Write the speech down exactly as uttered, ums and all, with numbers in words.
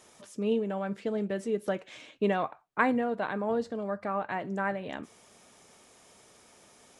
me, you know, I'm feeling busy. It's like, you know, I know that I'm always going to work out at nine a m